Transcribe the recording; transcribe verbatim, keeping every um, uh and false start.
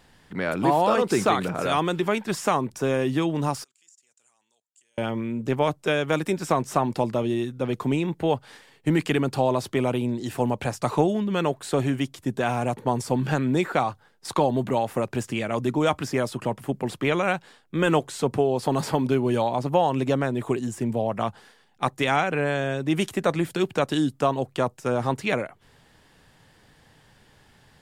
med lyfta ja, någonting exakt. Kring det här. Ja, men det var intressant. Jon Hasselqvist heter han. Det var ett väldigt intressant samtal där vi, där vi kom in på hur mycket det mentala spelar in i form av prestation, men också hur viktigt det är att man som människa ska må bra för att prestera. Och det går ju att applicera såklart på fotbollsspelare, men också på sådana som du och jag, alltså vanliga människor i sin vardag. Att det är, det är viktigt att lyfta upp det till ytan och att hantera det.